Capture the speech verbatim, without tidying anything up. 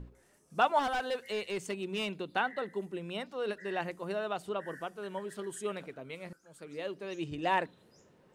Vamos a darle eh, eh, seguimiento tanto al cumplimiento de la, de la recogida de basura por parte de Móvil Soluciones, que también es responsabilidad de ustedes vigilar